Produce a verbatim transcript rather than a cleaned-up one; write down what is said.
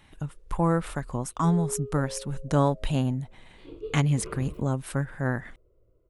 of poor Freckles almost burst with dull pain and his great love for her.